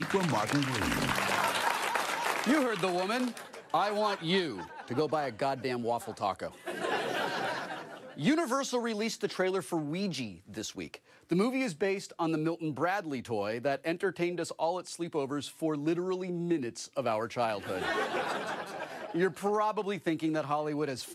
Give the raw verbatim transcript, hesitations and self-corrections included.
equal Martin Green. You heard the woman. I want you to go buy a goddamn waffle taco. Universal released the trailer for Ouija this week. The movie is based on the Milton Bradley toy that entertained us all at sleepovers for literally minutes of our childhood. You're probably thinking that Hollywood has